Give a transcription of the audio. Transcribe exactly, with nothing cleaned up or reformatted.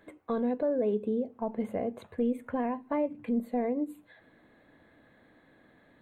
Honourable lady opposite, please clarify the concerns.